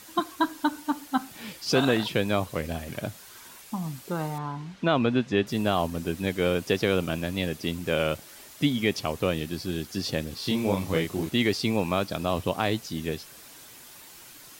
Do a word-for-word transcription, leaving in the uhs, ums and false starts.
升了一圈要回来了。嗯，对啊。那我们就直接进到我们的那个家家有的蛮难念的经的第一个桥段，也就是之前的新闻回顾。第一个新闻我们要讲到说埃及的